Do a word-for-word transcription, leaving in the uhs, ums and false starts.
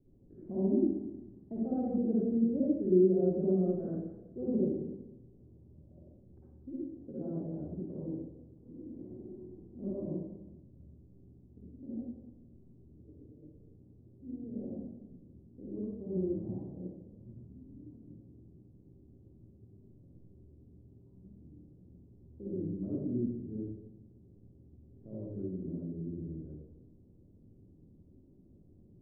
home, I thought I'd give a brief history of Del Mar Park building. Oops, forgot I got control. Uh-oh. Yeah. It works when we practice. So we might need to calibrate the